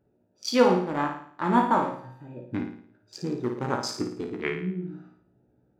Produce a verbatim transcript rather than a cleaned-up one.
シオンからあなたを支え、うん、聖女から救ってくれる。うん